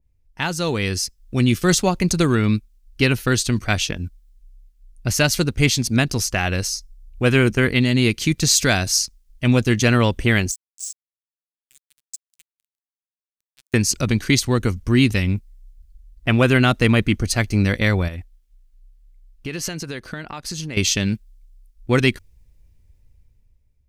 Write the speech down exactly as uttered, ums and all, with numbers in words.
As always, when you first walk into the room, get a first impression. Assess for the patient's mental status, whether they're in any acute distress, and what their general appearance is of increased work of breathing, and whether or not they might be protecting their airway. Get a sense of their current oxygenation. What are they